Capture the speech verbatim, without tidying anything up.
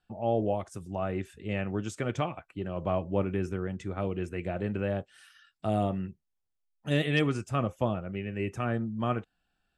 all walks of life, and we're just going to talk, you know, about what it is they're into, how it is they got into that. Um, and, and it was a ton of fun. I mean, in the time amount of